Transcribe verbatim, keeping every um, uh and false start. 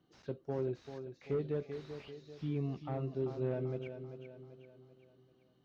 Sepolis cadet team under their match.